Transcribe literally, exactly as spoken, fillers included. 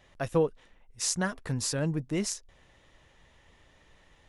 I thought, is Snap concerned with this?